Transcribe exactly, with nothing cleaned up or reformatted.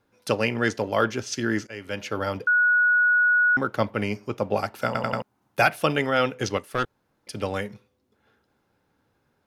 Delane raised the largest Series A venture round company with a black founder. That funding round is what first to Delane.